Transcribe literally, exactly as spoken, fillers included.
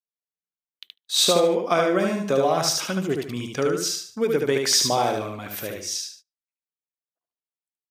So I ran the last hundred meters with a big smile on my face.